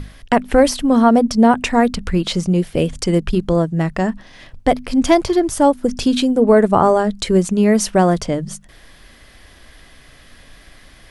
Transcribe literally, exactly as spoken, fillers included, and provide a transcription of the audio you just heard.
At first, Muhammad did not try to preach his new faith to the people of Mecca, but contented himself with teaching the word of Allah to his nearest relatives.